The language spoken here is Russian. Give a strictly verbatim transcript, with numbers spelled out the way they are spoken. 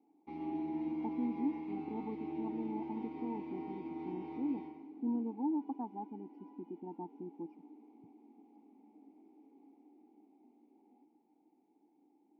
Такие действия требуют установления амбициозной количественной цели и нулевого показателя чистой деградации почв.